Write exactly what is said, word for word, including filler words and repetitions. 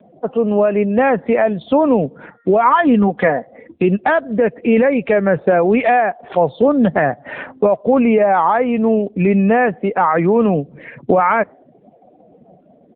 وللناس ألسن وعينك إن أبدت إليك مساوئا فصنها وقل يا عين للناس أعين وعين